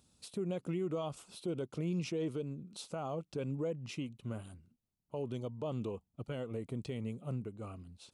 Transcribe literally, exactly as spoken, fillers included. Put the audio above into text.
Stu Nekhlyudov stood a clean-shaven, stout, and red-cheeked man, holding a bundle apparently containing undergarments.